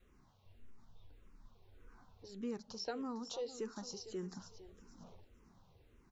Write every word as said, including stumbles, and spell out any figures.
сбер ты самый лучший из всех ассистентов